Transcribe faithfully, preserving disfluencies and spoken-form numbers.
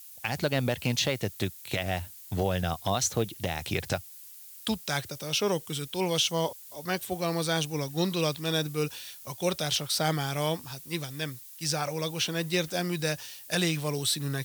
átlagemberként sejtettük-e volna azt, hogy Deák írta? Tudták, tehát a sorok között olvasva, a megfogalmazásból, a gondolatmenetből a kortársak számára, hát nyilván nem kizárólagosan egyértelmű, de elég valószínűnek